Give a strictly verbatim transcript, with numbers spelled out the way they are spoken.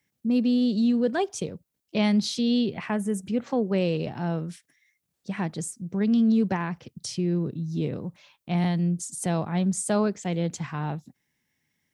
maybe you would like to. And she has this beautiful way of, yeah, just bringing you back to you. And so I'm so excited to have